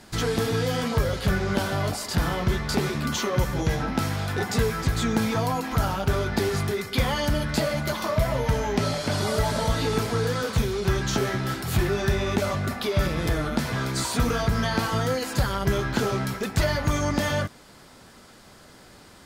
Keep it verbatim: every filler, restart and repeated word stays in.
Drilling, working, now it's time to take control. Addicted to your product, it's began to take a hold. One more hit will do the trick, fill it up again. Suit up now, it's time to cook. The devil never